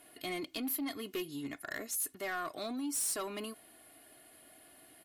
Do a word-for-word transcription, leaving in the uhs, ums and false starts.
In an infinitely big universe, there are only so many